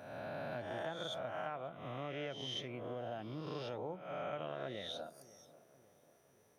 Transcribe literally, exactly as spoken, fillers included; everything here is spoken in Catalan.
que tan respectava no havia aconseguit guardar ni un rosegó per a la vellesa.